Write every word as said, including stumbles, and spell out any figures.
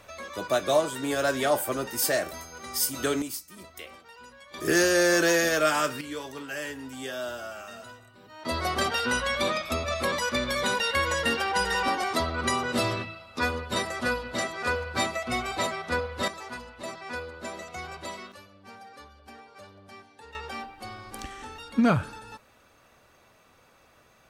Το παγκόσμιο ραδιόφωνο της ΕΡΤ. Συντονιστείτε. Έρε ραδιογλέντια. Να,